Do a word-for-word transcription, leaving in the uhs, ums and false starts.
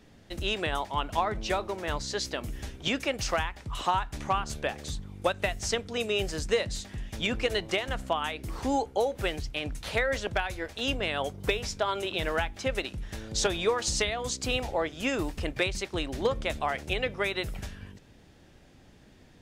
An email on our Jugglemail system, you can track hot prospects. What that simply means is this: you can identify who opens and cares about your email based on the interactivity. So your sales team or you can basically look at our integrated